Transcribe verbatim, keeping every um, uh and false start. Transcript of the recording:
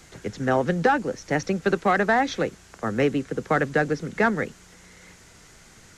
It's Melvin Douglas testing for the part of Ashley, or maybe for the part of Douglas Montgomery.